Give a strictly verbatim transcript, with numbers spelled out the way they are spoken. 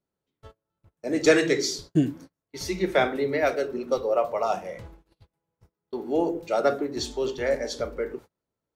यानी जेनेटिक्स। किसी की फैमिली में अगर दिल का दौरा पड़ा है तो वो ज़्यादा प्रीडिस्पोज्ड है एज कम्पेयर टू